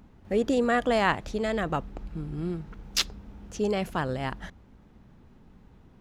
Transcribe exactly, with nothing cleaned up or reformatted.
เฮ้ยดีมากเลยอะที่นั่นอะแบบที่ในฝันเลยอะ